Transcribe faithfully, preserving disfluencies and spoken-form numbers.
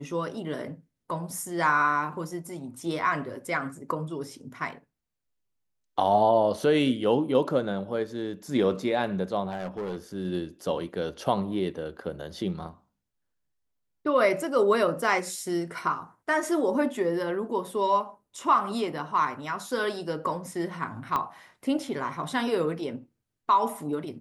如说艺人公司啊，或是自己接案的这样子工作形态？哦，所以有有可能会是自由接案的状态，或者是走一个创业的可能性吗？对，这个我有在思考，但是我会觉得，如果说创业的话，你要设立一个公司行号，听起来好像又有点包袱，有点